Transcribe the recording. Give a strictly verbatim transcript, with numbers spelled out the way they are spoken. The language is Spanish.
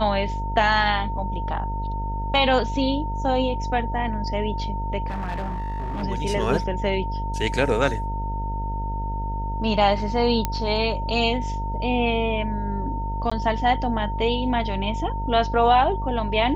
no es tan complicado. Pero sí soy experta en un ceviche de camarón. No sé si les Buenísimo, a ver. gusta el ceviche. Sí, claro, dale. Mira, ese ceviche es em, con salsa de tomate y mayonesa. ¿Lo has probado, el colombiano?